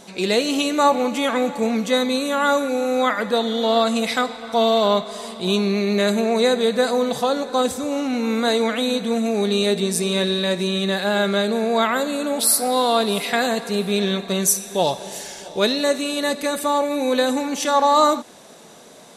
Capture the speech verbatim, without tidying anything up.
إليه مرجعكم جميعا وعد الله حقا إنه يبدأ الخلق ثم يعيده ليجزي الذين آمنوا وعملوا الصالحات بالقسط والذين كفروا لهم شراب